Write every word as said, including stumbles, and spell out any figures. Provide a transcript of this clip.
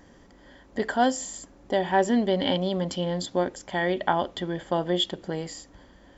because there hasn't been any maintenance works carried out to refurbish the place